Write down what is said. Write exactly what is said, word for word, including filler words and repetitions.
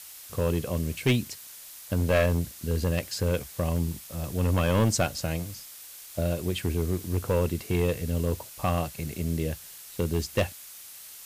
recorded on retreat, and then there's an excerpt from uh, one of my own satsangs, uh, which was re- recorded here in a local park in India. So there's definitely